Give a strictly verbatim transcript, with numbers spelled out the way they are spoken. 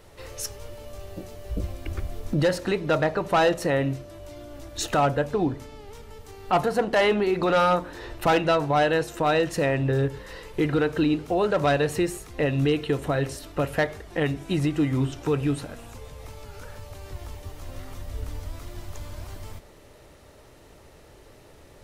Just click the backup files and start the tool. After some time it gonna find the virus files and uh, it gonna clean all the viruses and make your files perfect and easy to use for user.